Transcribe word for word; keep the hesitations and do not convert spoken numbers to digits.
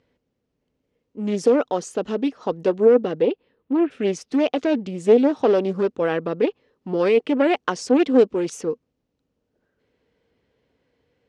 নিজৰ অস্বাভাৱিক শব্দবোৰৰ বাবে মোৰ ফ্ৰিজটোৱে এটা ডিজেলৈ সলনি হৈ পৰাৰ বাবে মই একেবাৰে আচৰিত হৈ পৰিছোঁ।